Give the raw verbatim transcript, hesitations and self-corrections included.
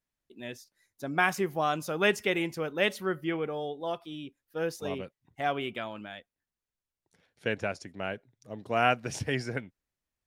It's a massive one. So let's get into it. Let's review it all. Lockie, firstly, how are you going, mate? Fantastic, mate. I'm glad the season